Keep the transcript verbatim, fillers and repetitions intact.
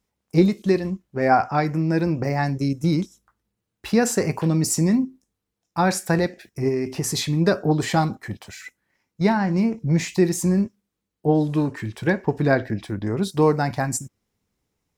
elitlerin veya aydınların beğendiği değil, piyasa ekonomisinin arz talep e, kesişiminde oluşan kültür. Yani müşterisinin olduğu kültüre popüler kültür diyoruz. Doğrudan kendisini